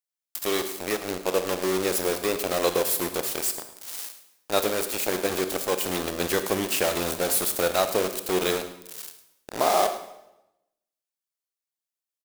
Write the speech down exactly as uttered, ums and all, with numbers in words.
z których w jednym podobno były niezłe zdjęcia na lodowcu i to wszystko. Natomiast dzisiaj będzie trochę o czym innym. Będzie o komiksie Aliens versus Predator, który ma